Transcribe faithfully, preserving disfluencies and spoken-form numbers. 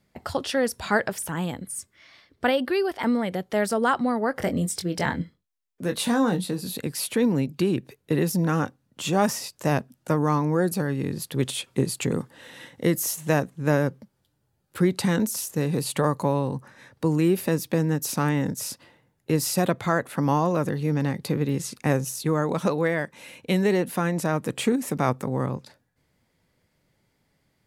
culture is part of science. But I agree with Emily that there's a lot more work that needs to be done. The challenge is extremely deep. It is not just that the wrong words are used, which is true. It's that the pretense, the historical belief has been that science is set apart from all other human activities, as you are well aware, in that it finds out the truth about the world.